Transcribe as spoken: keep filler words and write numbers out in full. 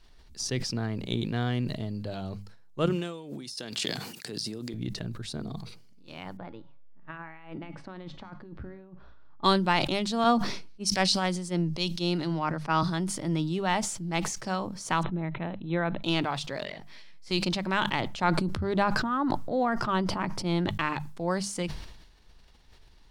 six nine eight nine and uh, let them know we sent you, because he'll give you ten percent off. Yeah, buddy. All right, next one is Chaco Peru, owned by Angelo. He specializes in big game and waterfowl hunts in the U S, Mexico, South America, Europe, and Australia. So you can check him out at chaco peru dot com or contact him at four six